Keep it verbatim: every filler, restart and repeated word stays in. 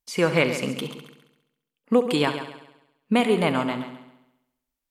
Sio Helsinki. Lukija Meri Nenonen.